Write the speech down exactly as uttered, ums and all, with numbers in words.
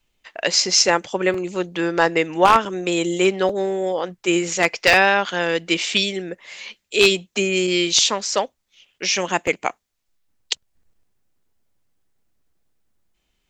C'est c'est un problème au niveau de ma mémoire, mais les noms des acteurs, euh, des films et des chansons, je me rappelle pas.